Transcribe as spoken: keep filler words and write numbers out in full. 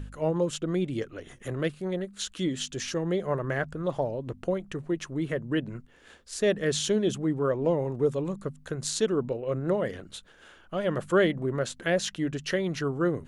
almost immediately, and making an excuse to show me on a map in the hall the point to which we had ridden, said as soon as we were alone with a look of considerable annoyance, "I am afraid we must ask you to change your room."